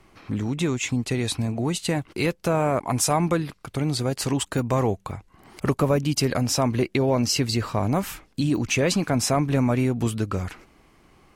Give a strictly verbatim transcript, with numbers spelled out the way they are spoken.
люди, очень интересные гости. Это ансамбль, который называется «Русская барокко». Руководитель ансамбля Иоанн Севзиханов и участник ансамбля Мария Буздыгар.